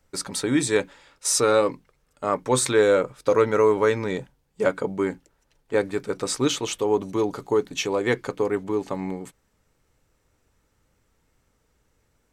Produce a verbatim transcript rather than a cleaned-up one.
в Советском Союзе с, а, после Второй мировой войны, якобы. Я где-то это слышал, что вот был какой-то человек, который был там